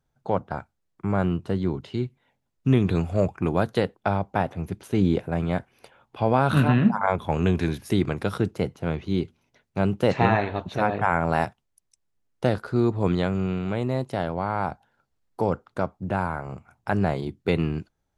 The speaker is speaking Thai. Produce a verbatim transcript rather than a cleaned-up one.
กฎอ่ะมันจะอยู่ที่หนึ่งถึงหกหรือว่าเจ็ดอ่าแปดถึงสิบสี่อะไรเงี้ยเพราะว่าค่าอือหือกลางของหนึ่งถึงสิบสี่มันก็คือเจ็ดใช่ไหมพี่งั้นเจ็ดใช่นี่มันครับใช่เป็นค่ากลางแล้วแต่คือผมยังไม่แน่ใจว่ากฎกับด่างอันไหนเป็น